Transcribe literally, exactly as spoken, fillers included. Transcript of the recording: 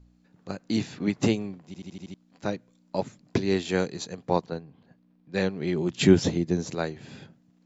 But if we think the type of pleasure is important, then we would choose Hayden's life.